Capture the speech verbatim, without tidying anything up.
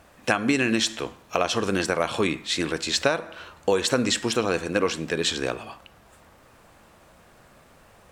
también en esto a las órdenes de Rajoy sin rechistar, o están dispuestos a defender los intereses de Álava?